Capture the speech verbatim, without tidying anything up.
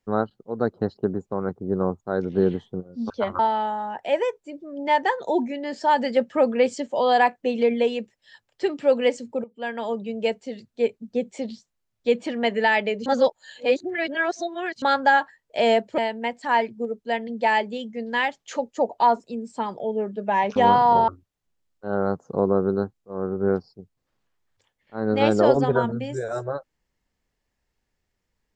var. O da keşke bir sonraki gün olsaydı diye düşünüyorum. İyi ki. Aa, evet, neden o günü sadece progresif olarak belirleyip tüm progresif gruplarına o gün getir ge- getir getirmediler diye düşünüyorum. E, şimdi o zaman da e, pro- metal gruplarının geldiği günler çok çok az insan olurdu belki. Ama Ya o- evet, olabilir. Doğru diyorsun. Aynen öyle. neyse, o O biraz zaman üzüyor biz ama